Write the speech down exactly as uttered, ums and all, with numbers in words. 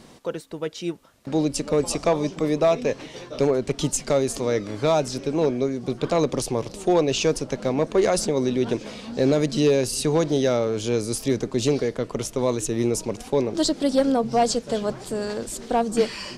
користувачів. Було цікаво, цікаво відповідати, тому такі цікаві слова, як гаджети, ну, питали про смартфони, що це таке. Ми пояснювали людям. Навіть сьогодні я вже зустрів таку жінку, яка користувалася вільно смартфоном. Дуже приємно бачити, от, справді,